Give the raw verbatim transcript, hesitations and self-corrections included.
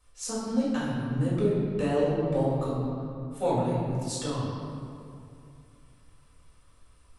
Suddenly I remembered Bell Balcom, formerly with the Star.